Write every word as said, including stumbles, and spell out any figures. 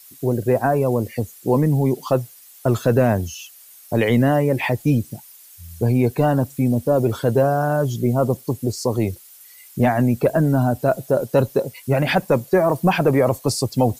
والرعاية والحفظ، ومنه يؤخذ الخداج، العناية الحثيثة، فهي كانت في مثاب الخداج لهذا الطفل الصغير، يعني كأنها ت... ت... ترت... يعني حتى بتعرف ما حدا بيعرف قصة موت